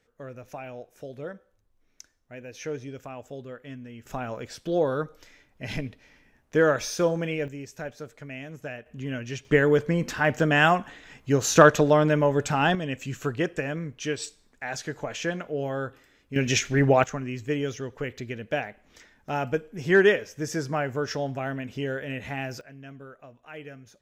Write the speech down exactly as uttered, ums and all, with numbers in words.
or the file folder, right? That shows you the file folder in the File Explorer. And there are so many of these types of commands that, you know, just bear with me, type them out. You'll start to learn them over time. And if you forget them, just ask a question or, you know, just rewatch one of these videos real quick to get it back. Uh, but here it is. This is my virtual environment here, and it has a number of items